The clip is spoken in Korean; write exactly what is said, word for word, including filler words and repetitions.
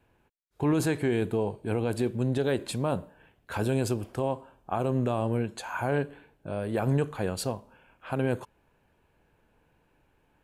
골로새 교회에도 여러 가지 문제가 있지만 가정에서부터 아름다움을 잘 양육하여서 하나님의